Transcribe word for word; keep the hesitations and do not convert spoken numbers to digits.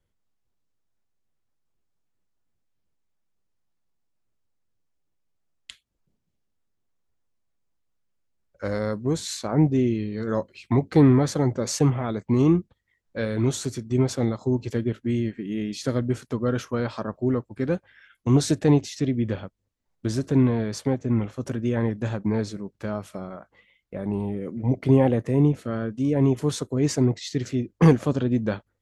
أه بص، عندي رأي. ممكن مثلا تقسمها على اتنين. أه نص تديه مثلا لأخوك يتاجر بيه في- يشتغل بيه في التجارة شوية، يحركولك وكده. والنص التاني تشتري بيه دهب. بالذات إن سمعت إن الفترة دي يعني الدهب نازل وبتاع، ف يعني ممكن يعلى تاني، فدي يعني فرصة كويسة إنك تشتري في الفترة دي الدهب.